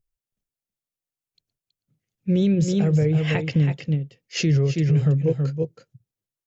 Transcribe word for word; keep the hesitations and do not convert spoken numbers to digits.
Memes, Memes are very are hackneyed, hackneyed, she wrote she in, her, in her book.